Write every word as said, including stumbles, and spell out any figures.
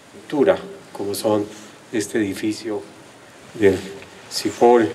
cultura, como son este edificio del CIFOL,